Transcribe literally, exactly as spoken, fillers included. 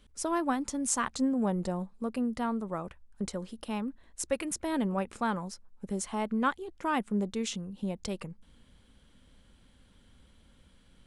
So I went and sat in the window, looking down the road, until he came, spick and span in white flannels, with his head not yet dried from the douching he had taken.